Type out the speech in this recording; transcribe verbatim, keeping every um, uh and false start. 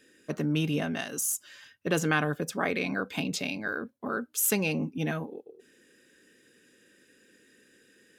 what the medium is. It doesn't matter if it's writing or painting or or singing, you know.